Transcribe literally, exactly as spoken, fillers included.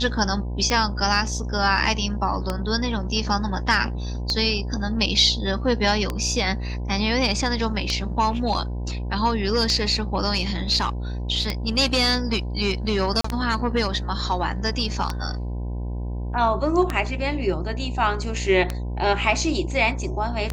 是可能不像格拉斯哥啊、爱丁堡、伦敦那种地方那么大，所以可能美食会比较有限，感觉有点像那种美食荒漠。然后娱乐设施活动也很少。就是你那边旅旅旅游的话，会不会有什么好玩的地方呢？呃，温哥华这边旅游的地方就是，呃，还是以自然景观为